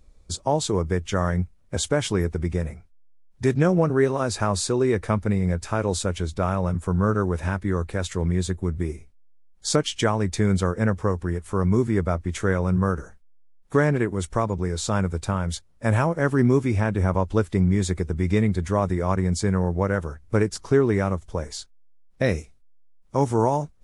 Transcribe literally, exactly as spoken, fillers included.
Is also a bit jarring, especially at the beginning. Did no one realize how silly accompanying a title such as Dial M for Murder with happy orchestral music would be? Such jolly tunes are inappropriate for a movie about betrayal and murder. Granted, it was probably a sign of the times, and how every movie had to have uplifting music at the beginning to draw the audience in or whatever, but it's clearly out of place. A. Overall,